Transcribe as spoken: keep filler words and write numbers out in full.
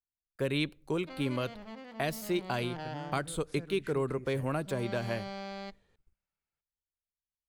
ਕਰੀਬ ਕੁੱਲ ਕੀਮਤ ਐੱਸ ਸੀ ਆਈ ਅੱਠ ਸੌ ਇੱਕੀ ਕਰੋੜ ਰੁਪਏ ਹੋਣਾ ਚਾਹੀਦਾ ਹੈ।